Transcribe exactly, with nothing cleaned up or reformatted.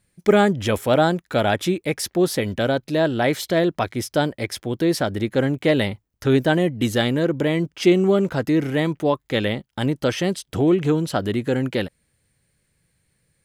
उपरांत जफरान कराची expo सेंटरांतल्या lifestyle Pakistan एक्स्पोंतय सादरीकरण केलें, थंय ताणें डिझायनर ब्रँड चेनवन खातीर रॅम्प वॉक केलें आनी तशेंच धोल घेवन सादरीकरण केलें.